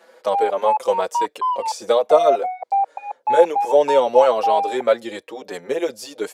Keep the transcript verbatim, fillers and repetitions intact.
tempérament chromatique occidental, mais nous pouvons néanmoins engendrer malgré tout des mélodies de